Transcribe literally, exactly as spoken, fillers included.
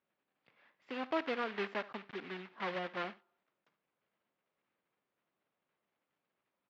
Singapore did not lose out completely, however.